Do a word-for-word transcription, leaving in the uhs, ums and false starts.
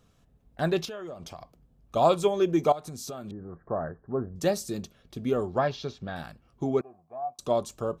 And the cherry on top, God's only begotten Son, Jesus Christ, was destined to be a righteous man who would advance God's purpose